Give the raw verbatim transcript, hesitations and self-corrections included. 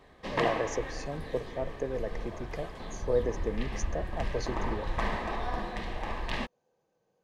La recepción por parte de la crítica fue desde mixta a positiva.